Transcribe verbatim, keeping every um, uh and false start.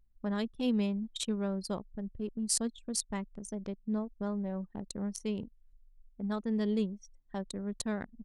When I came in, she rose up and paid me such respect as I did not well know how to receive, and not in the least how to return.